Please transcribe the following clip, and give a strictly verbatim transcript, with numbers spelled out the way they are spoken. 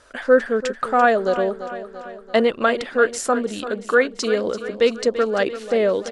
hurt her to cry a little, and it might hurt somebody a great deal if the Big Dipper light failed